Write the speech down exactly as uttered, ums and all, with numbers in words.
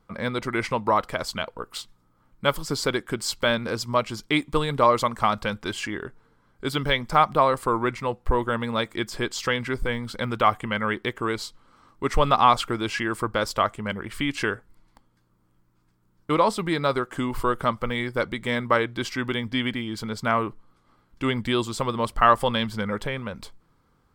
and the traditional broadcast networks. Netflix has said it could spend as much as eight billion dollars on content this year. It's been paying top dollar for original programming like its hit Stranger Things and the documentary Icarus, which won the Oscar this year for Best Documentary Feature. It would also be another coup for a company that began by distributing D V Ds and is now doing deals with some of the most powerful names in entertainment.